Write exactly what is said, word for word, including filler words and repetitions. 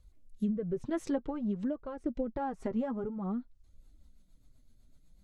இந்த பிசினஸ்ல போய் இவ்ளோ காசு போட்டா சரியா வருமா?